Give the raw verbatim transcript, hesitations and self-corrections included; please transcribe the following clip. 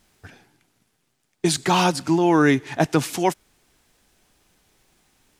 Is God's glory at the forefront